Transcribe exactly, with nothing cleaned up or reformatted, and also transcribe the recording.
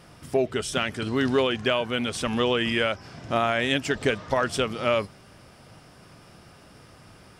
focused on, because we really delve into some really uh, uh, intricate parts of, of